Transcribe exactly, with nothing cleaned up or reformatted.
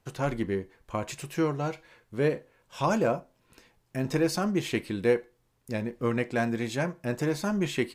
tutar gibi parti tutuyorlar ve hala enteresan bir şekilde, yani örneklendireceğim, enteresan bir şekilde